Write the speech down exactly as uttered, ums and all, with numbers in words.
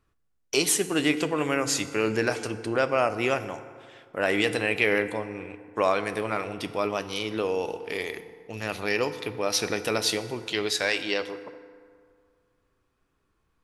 Ese proyecto por lo menos sí, pero el de la estructura para arriba no. ¿Verdad? Ahí voy a tener que ver con, probablemente con algún tipo de albañil o eh, un herrero que pueda hacer la instalación porque quiero que sea de hierro.